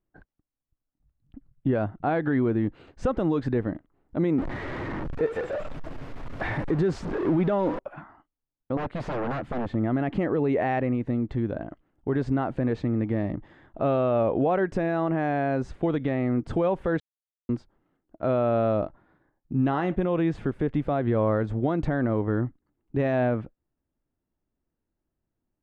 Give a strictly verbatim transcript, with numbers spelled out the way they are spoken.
Yeah, I agree with you. Something looks different. I mean, it, it just, we don't, like you said, we're not finishing. I mean, I can't really add anything to that. We're just not finishing the game. Uh, Watertown has, for the game, twelve first downs, uh, nine penalties for fifty-five yards, one turnover. They have